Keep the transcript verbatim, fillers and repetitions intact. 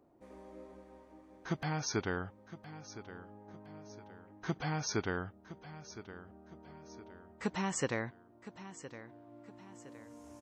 capacitor, capacitor, capacitor, capacitor, capacitor, capacitor, capacitor, capacitor, capacitor.